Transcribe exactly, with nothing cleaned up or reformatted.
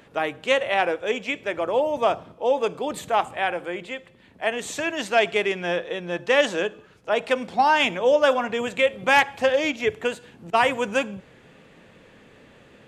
They get out of Egypt. They got all the, all the good stuff out of Egypt. And as soon as they get in the, in the desert, they complain. All they want to do is get back to Egypt because they were the